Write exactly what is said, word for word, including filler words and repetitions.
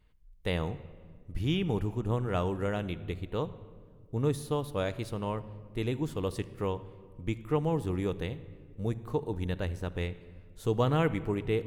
তেওঁ ভি মধুসূদন ৰাওৰ দ্বাৰা নিৰ্দ্দেশিত ঊনৈশ শ ছয়াশী চনৰ তেলেগু চলচ্চিত্ৰ বিক্ৰমৰ জৰিয়তে মুখ্য অভিনেতা হিচাপে সোবানাৰ বিপৰীতে